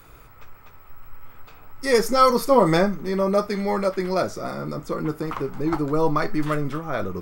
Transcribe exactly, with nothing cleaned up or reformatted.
Yeah, it's now the storm, man. You know, nothing more, nothing less. I'm, I'm starting to think that maybe the well might be running dry a little